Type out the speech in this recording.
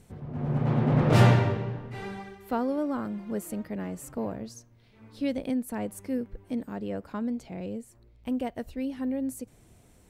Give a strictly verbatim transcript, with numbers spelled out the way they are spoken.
Follow along with synchronized scores, hear the inside scoop in audio commentaries, and get a three hundred sixty